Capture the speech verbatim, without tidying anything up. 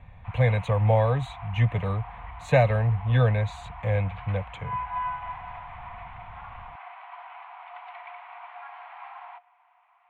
The planets are Mars, Jupiter, Saturn, Uranus, and Neptune.